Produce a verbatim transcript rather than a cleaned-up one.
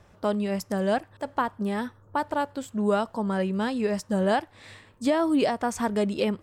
ton U S dollar, tepatnya empat ratus dua koma lima U S dollar, jauh di atas harga di M